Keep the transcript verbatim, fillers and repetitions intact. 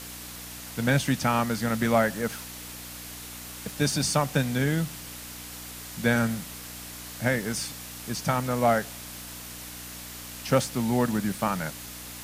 The ministry time is going to be like, if if this is something new, then hey, it's it's time to like trust the Lord with your finance.